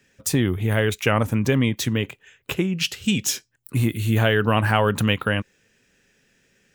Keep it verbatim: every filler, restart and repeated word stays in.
Two, he hires Jonathan Demme to make Caged Heat. He he hired Ron Howard to make Grand.